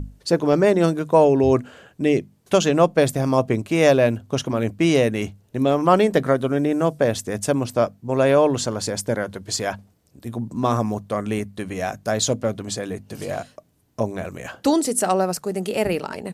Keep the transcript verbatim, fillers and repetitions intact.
Se kun mä menin johonkin kouluun, niin tosi nopeastihan mä opin kielen, koska mä olin pieni. Niin mä, mä oon integroitunut niin nopeasti, että semmoista, mulla ei ollut sellaisia stereotyyppisiä niin kuin maahanmuuttoon liittyviä tai sopeutumiseen liittyviä ongelmia. Tunsit sä olevasi kuitenkin erilainen?